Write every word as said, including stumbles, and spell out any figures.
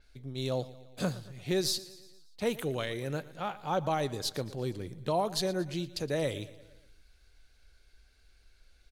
meal. His takeaway, and I, I buy this completely. Dog's Energy today